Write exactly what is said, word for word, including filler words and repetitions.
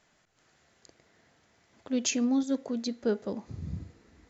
включи музыку дип перпл